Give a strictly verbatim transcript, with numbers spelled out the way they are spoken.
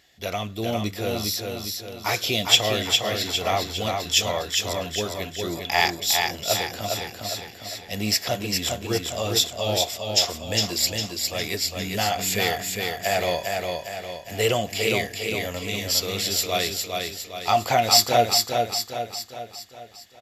that I'm doing that I'm because, doing because I can't charge the prices that I want to charge because I'm working through apps and other companies. And these companies rip us off tremendously. Like, it's not fair at all. And they don't care, you know what I mean? So it's just like, I'm kind of stuck.